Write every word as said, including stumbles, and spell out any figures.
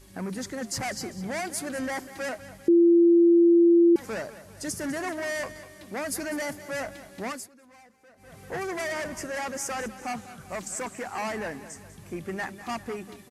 And we're just going to touch it once with the left foot. foot. Just a little walk, once with the left foot, once with the right foot. All the way over to the other side of, of Socket Island, keeping that puppy